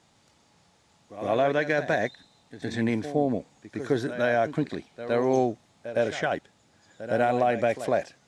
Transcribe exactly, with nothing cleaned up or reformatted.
Well, they go back, it's an informal, because they are crinkly. They're all out of shape. They don't lay back flat.